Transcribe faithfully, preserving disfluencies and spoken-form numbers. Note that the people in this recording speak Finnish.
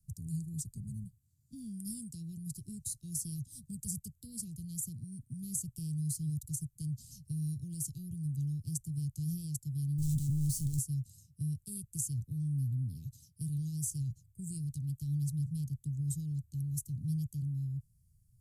lähivuosikymmeninä. Mm, hinta on varmasti yksi asia, mutta sitten toisaalta näissä, näissä keinoissa, jotka sitten ö, olisi auringonvaloa estäviä tai heijastavia, niin nähdään myös sellaisia ö, eettisiä ongelmia, erilaisia kuvioita, mitä on esimerkiksi mietitty, voisi olla tällaista menetelmää,